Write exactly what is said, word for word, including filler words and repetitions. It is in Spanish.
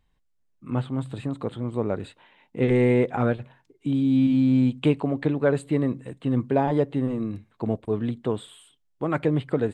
Más o menos trescientos cuatrocientos dólares. Eh, a ver, ¿y qué, como qué lugares tienen? Eh, ¿Tienen playa? ¿Tienen como pueblitos? Bueno, aquí en México les